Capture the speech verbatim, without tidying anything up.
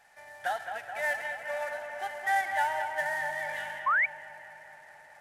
दस के